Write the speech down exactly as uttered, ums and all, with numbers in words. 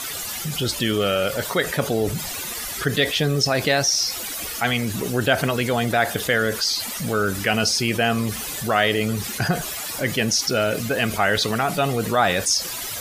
just do a, a quick couple predictions, I guess. I mean, we're definitely going back to Ferrix. We're gonna see them rioting against uh, the Empire, so we're not done with riots.